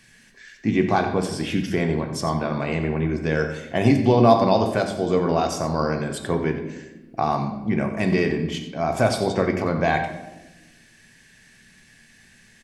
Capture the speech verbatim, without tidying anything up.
D J Platypus is a huge fan. He went and saw him down in Miami when he was there. And he's blown up on all the festivals over the last summer. And as COVID, um, you know, ended and uh, festivals started coming back,